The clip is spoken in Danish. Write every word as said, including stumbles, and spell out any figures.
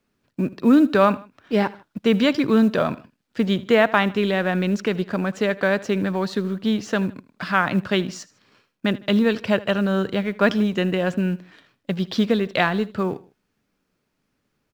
uden dom. Ja. Det er virkelig uden dom. Fordi det er bare en del af at være menneske, at vi kommer til at gøre ting med vores psykologi, som har en pris. Men alligevel kan, er der noget, jeg kan godt lide den der sådan, at vi kigger lidt ærligt på,